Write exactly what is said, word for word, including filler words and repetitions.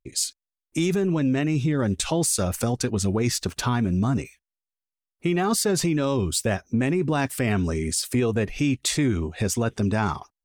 even when many here in Tulsa felt it was a waste of time and money. He now says he knows that many Black families feel that he, too, has let them down,